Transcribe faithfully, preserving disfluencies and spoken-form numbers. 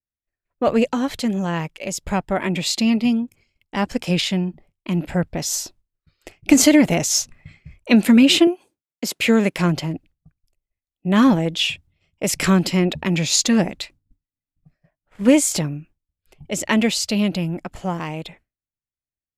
What we often lack is proper understanding, application, and purpose. Consider this. Information is purely content. Knowledge is content understood. Wisdom is understanding applied.